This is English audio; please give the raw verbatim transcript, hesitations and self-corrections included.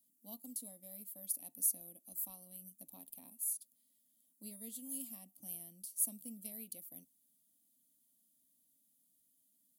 Welcome to our very first episode of Following the Podcast. We originally had planned something very different.